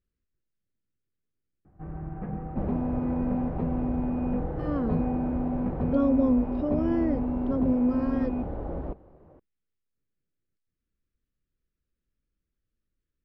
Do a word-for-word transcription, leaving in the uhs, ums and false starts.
ค่ะเรามองเพราะว่าเรามองว่า